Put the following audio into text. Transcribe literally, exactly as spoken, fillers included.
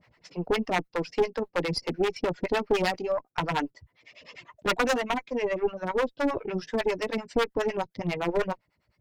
cincuenta por ciento por el servicio ferroviario Avant. Recuerda además que desde el uno de agosto los usuarios de Renfe pueden obtener los bonos